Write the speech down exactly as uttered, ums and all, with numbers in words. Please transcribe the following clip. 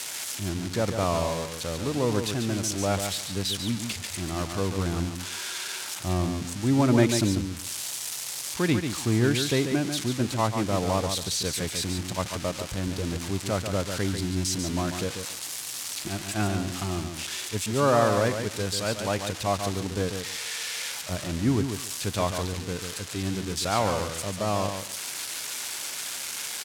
And we've got about a little over ten minutes left this week in our program. Um, we want to make some pretty clear statements. We've been talking about a lot of specifics, and we've talked about the pandemic. We've talked about craziness in the market. And, and um, if you're all right with this, I'd like to talk a little bit, uh, and you would to talk a little bit at the end of this hour about